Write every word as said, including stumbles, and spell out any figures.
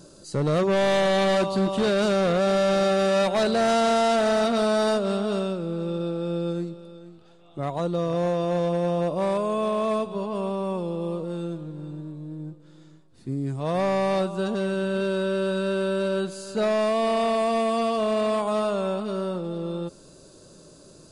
صلواتك علي وعلى آبائي في هذه الساعة